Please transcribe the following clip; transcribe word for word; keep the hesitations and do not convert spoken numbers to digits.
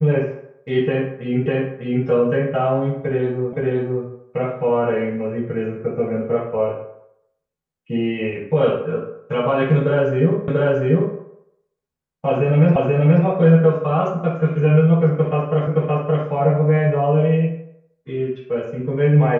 E, ten- e ten- e então tentar um emprego, emprego para fora, em umas empresas que eu tô vendo para fora. Que, pô, eu trabalho aqui no Brasil, no Brasil, fazendo a mesma, fazendo a mesma coisa que eu faço, só que se eu fizer a mesma coisa que eu faço para que eu faço para fora, eu vou ganhar em dólar e, e tipo, é cinco vezes mais.